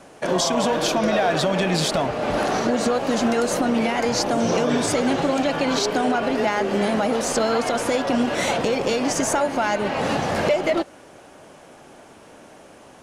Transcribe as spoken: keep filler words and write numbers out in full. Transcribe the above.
Os seus outros familiares, onde eles estão? Os outros meus familiares estão, eu não sei nem por onde é que eles estão abrigados, né? Mas eu só, eu só sei que eles se salvaram. Perderam